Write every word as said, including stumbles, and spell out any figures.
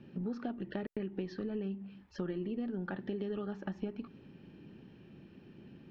busca aplicar el peso de la ley sobre el líder de un cartel de drogas asiático